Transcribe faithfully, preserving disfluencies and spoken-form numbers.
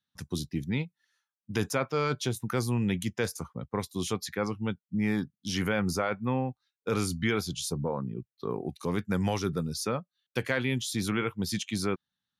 позитивни. Децата, честно казано, не ги тествахме. Просто защото си казахме, ние живеем заедно, разбира се, че са болни от, от COVID, не може да не са. Така или иначе се изолирахме всички за